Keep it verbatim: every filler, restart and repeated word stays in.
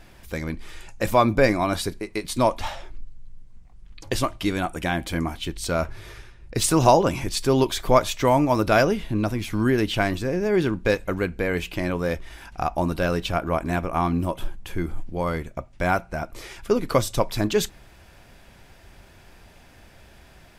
thing. I mean, if I'm being honest, it, it's not it's not giving up the game too much. It's uh, it's still holding. It still looks quite strong on the daily, and nothing's really changed there. There is a, be- a red bearish candle there uh, on the daily chart right now, but I'm not too worried about that. If we look across the top ten, just